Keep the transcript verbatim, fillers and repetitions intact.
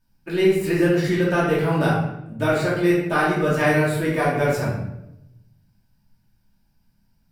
सृजनशीलता देखाउँदा दर्शकले ताली बजाएर स्वीकार गर्छन्।